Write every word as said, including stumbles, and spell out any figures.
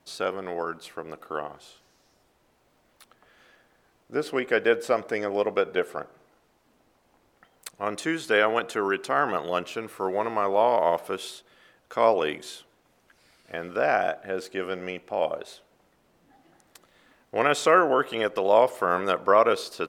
Seven words from the cross. This week I did something a little bit different. On Tuesday I went to a retirement luncheon for one of my law office colleagues, and that has given me pause. When I started working at the law firm that brought us to